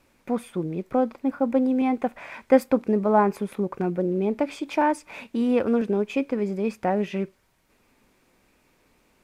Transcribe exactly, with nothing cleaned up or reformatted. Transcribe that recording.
по сумме проданных абонементов, доступный баланс услуг на абонементах сейчас, и нужно учитывать здесь также